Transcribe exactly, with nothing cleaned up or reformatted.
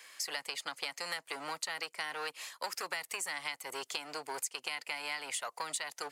Születésnapját ünneplő Mocsáry Károly október tizenhetedikén Dubóczky Gergellyel és a Concerto